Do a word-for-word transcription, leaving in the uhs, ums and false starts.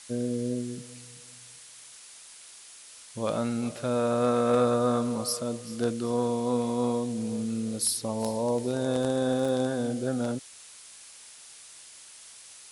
وأنت مسدد للصواب بمن